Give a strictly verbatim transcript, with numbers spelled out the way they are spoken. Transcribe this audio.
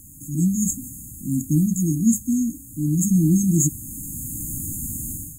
Además, la película vista la hacen a lo largo de su